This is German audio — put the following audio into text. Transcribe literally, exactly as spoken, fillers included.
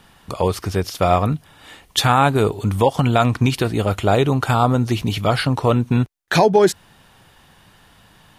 ausgesetzt waren, Tage und Wochen lang nicht aus ihrer Kleidung kamen, sich nicht waschen konnten. Cowboys